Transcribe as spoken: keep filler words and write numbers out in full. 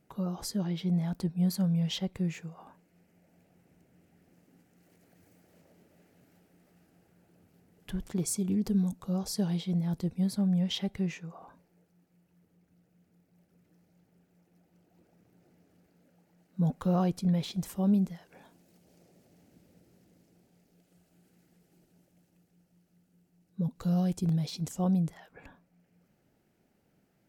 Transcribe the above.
corps se régénère de mieux en mieux chaque jour. Toutes les cellules de mon corps se régénèrent de mieux en mieux chaque jour. Mon corps est une machine formidable. Mon corps est une machine formidable.